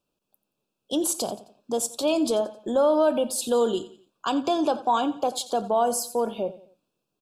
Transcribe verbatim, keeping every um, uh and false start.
Instead, the stranger lowered it slowly until the point touched the boy's forehead.